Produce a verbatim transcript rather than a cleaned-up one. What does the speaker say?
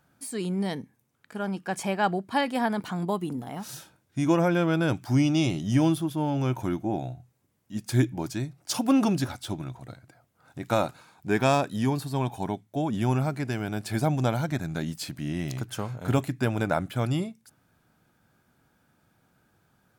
수 있는, 그러니까 제가 못 팔게 하는 방법이 있나요? 이걸 하려면은 부인이 이혼 소송을 걸고 이 제, 뭐지 처분금지 가처분을 걸어야 돼요. 그러니까 내가 이혼 소송을 걸었고 이혼을 하게 되면은 재산 분할을 하게 된다, 이 집이. 그렇죠. 그렇기 때문에 남편이